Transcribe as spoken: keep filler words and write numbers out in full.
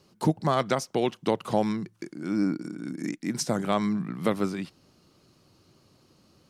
Guckt mal dustbolt Punkt com, äh, Instagram, was weiß ich.